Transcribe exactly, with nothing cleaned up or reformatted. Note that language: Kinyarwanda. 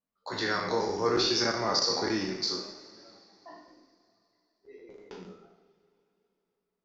kugira ngo uhore ushyize amaso kuri iyi nzu